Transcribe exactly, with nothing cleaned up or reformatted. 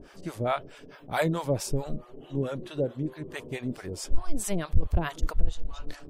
ativar a inovação no âmbito da micro e pequena empresa. Um exemplo prático para a gente.